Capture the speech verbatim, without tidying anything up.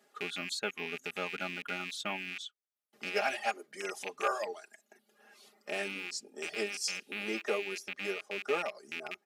goes on several of the Velvet Underground songs. You gotta have a beautiful girl in it. And his Nico was the beautiful girl, you know.